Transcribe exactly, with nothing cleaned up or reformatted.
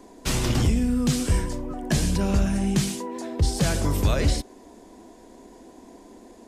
You and I sacrifice